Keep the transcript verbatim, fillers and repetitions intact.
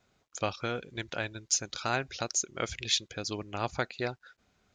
Wache nimmt einen zentralen Platz im öffentlichen Personennahverkehr.